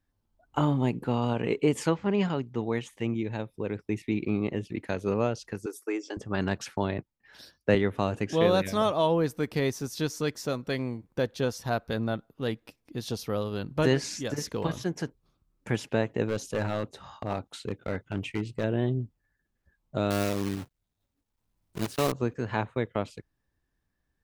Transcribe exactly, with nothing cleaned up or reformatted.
Oh my God. It- It's so funny how the worst thing you have politically speaking is because of us, because this leads into my next point that your politics Well, really that's are. not always the case. It's just like something that just happened that like is just relevant. But This yes, this go on. puts into perspective as to how toxic our country's getting. Um, and so like halfway across the